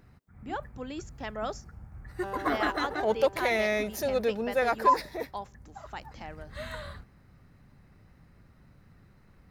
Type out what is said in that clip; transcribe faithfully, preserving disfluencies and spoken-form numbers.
몇 police cameras. 어떡해, 이 친구들 문제가 크네. Of to fight terror.